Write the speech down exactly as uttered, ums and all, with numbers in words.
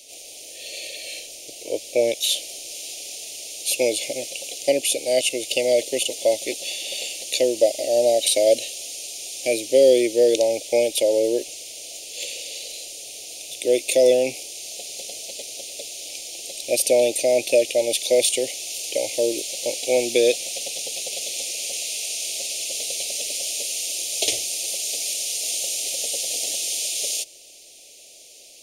Both points. This one is one hundred percent natural. It came out of crystal pocket, covered by iron oxide. Has very, very long points all over it. It's great coloring. That's the only contact on this cluster. Don't hurt it one bit.